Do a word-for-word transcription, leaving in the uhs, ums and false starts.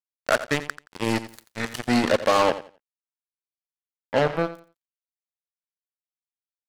I think it's usually about almost